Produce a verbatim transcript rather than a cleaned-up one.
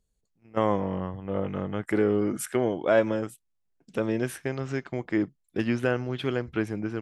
No, no, no, no creo. Es como, además, también es que no sé, como que ellos dan mucho la impresión de ser